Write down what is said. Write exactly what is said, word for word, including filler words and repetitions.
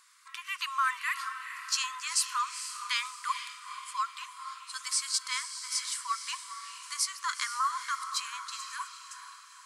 It demanded changes from ten to fourteen. So this is ten, this is fourteen. This is the amount of change in the